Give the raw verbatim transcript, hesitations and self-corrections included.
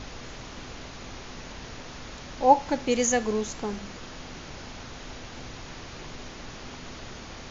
okko перезагрузка